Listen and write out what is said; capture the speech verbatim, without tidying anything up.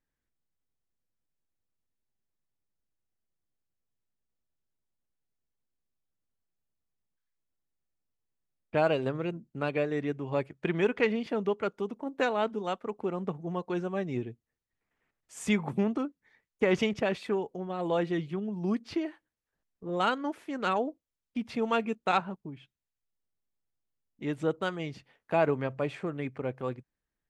Cara, lembra na galeria do rock? Primeiro que a gente andou pra tudo quanto é lado lá procurando alguma coisa maneira. Segundo, que a gente achou uma loja de um luthier lá no final que tinha uma guitarra acústica. Exatamente. Cara, eu me apaixonei por aquela guitarra.